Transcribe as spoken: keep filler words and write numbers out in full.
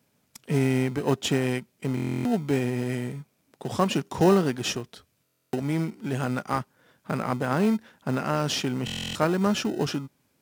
בעוד שהם יהיו בכוחם של כל הרגשות, גורמים להנאה, הנאה בעין, הנאה של משיכה למשהו או של